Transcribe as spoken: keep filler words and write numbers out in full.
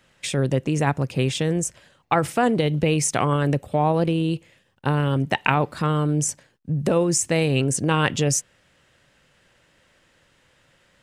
sure that these applications are funded based on the quality, um, the outcomes, those things, not just